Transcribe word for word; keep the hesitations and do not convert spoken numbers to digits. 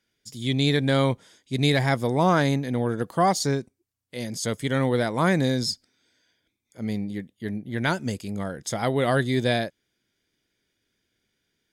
You need to know, you need to have the line in order to cross it. And so if you don't know where that line is, I mean, you're you're you're not making art. So I would argue that